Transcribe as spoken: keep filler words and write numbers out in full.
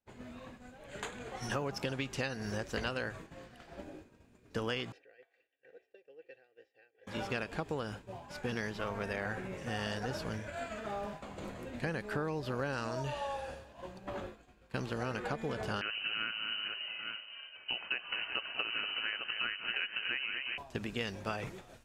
No, it's going to be ten. That's another delayed strike. Now let's take a look at how this happens. He's got a couple of spinners over there, and this one kind of curls around, comes around a couple of times to begin by